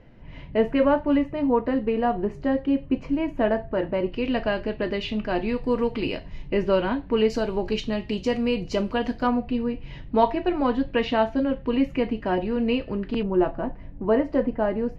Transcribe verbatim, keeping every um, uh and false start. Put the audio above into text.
इसके बाद पुलिस ने होटल बेला विस्टा के पिछले सड़क पर बैरिकेड लगाकर प्रदर्शनकारियों को रोक लिया। इस दौरान पुलिस और वोकेशनल टीचर में जमकर धक्का मुक्की हुई। मौके पर मौजूद प्रशासन और पुलिस के अधिकारियों ने उनकी मुलाकात वरिष्ठ अधिकारियों